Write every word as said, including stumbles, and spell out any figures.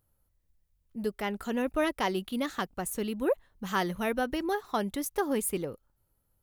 দোকানখনৰ পৰা কালি কিনা শাক পাচলিবোৰ ভাল হোৱাৰ বাবে মই সন্তুষ্ট হৈছিলোঁ।